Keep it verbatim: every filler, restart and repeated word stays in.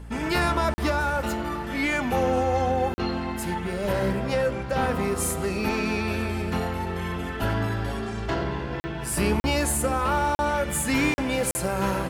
Днем опять ему теперь нет до весны. Зимний сад, зимний сад,